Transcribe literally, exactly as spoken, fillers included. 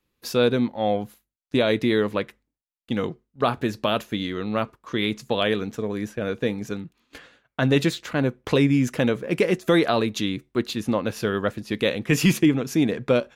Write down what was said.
absurdum of the idea of like, you know, rap is bad for you and rap creates violence and all these kind of things. And and they're just trying to play these kind of, again, it's very Ali G, which is not necessarily a reference you're getting because you say you've not seen it, but